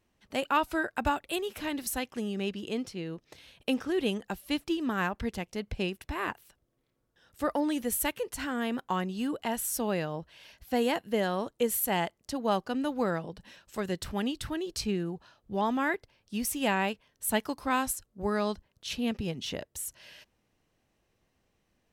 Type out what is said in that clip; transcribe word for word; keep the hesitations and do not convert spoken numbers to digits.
They offer about any kind of cycling you may be into, including a fifty-mile protected paved path. For only the second time on U S soil, Fayetteville is set to welcome the world for the twenty twenty-two Walmart U C I Cyclocross World Championships.